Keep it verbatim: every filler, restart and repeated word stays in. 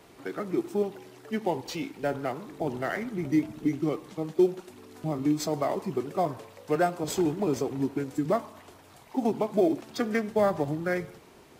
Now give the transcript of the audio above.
Tại các địa phương như Quảng Trị, Đà Nẵng, Quảng Ngãi, Bình Định, Bình Thuận, Con Tum, hoàn lưu sau bão thì vẫn còn và đang có xu hướng mở rộng ngược lên phía Bắc. Khu vực Bắc Bộ trong đêm qua và hôm nay